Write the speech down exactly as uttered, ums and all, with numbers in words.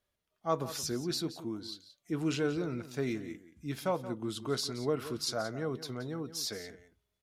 Aḍebsi wis ukuẓ, ibujaden n tayri, yeffeɣ-d deg useggas n walef u tesεemya u tmanya u tesεin.